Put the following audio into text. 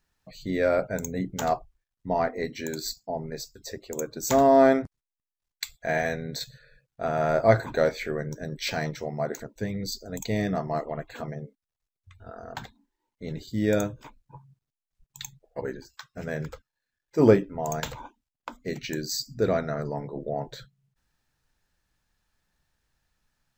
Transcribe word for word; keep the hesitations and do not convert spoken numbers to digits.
here and neaten up my edges on this particular design. And uh, I could go through and, and change all my different things. And again, I might want to come in um, in here, probably just, and then delete my edges that I no longer want.